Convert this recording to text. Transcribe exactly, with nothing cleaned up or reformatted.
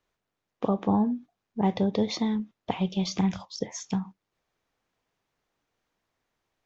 بابام و داداشم برگشتن خوزستان.